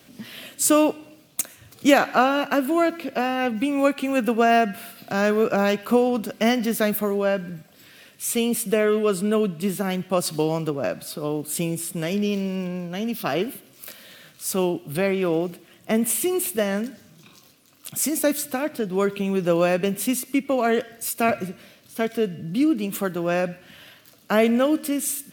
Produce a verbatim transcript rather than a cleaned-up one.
So, yeah, uh, I've worked, uh, been working with the web. I, I code and design for web since there was no design possible on the web. So since nineteen ninety-five, so very old. And since then, since I've started working with the web, and since people are start, started building for the web, I noticed